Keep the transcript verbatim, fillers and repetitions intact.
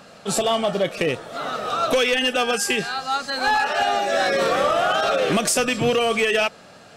सलामत रखे। कोई इंज दा वसी मकसद ही पूरा हो गया यार।